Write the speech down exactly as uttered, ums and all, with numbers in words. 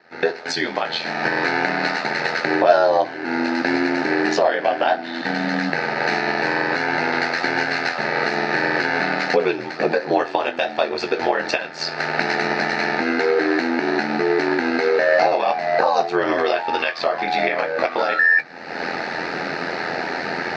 bit too much. Well, sorry about that. Would have been a bit more fun if that fight was a bit more intense. Oh well, I'll have to remember that for the next R P G game I, I play.